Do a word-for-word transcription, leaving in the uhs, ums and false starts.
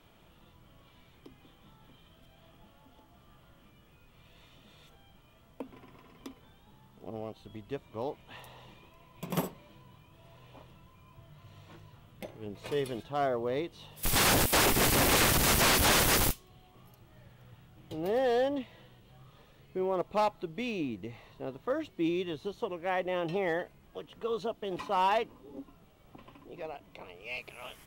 One wants to be difficult. I've been saving tire weights. And then we want to pop the bead. Now the first bead is this little guy down here, which goes up inside. You gotta kind of yank on it.